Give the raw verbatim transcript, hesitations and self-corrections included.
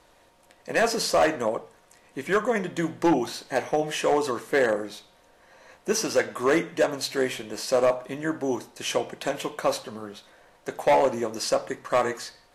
And as a side note, if you're going to do booths at home shows or fairs, this is a great demonstration to set up in your booth to show potential customers the quality of the septic products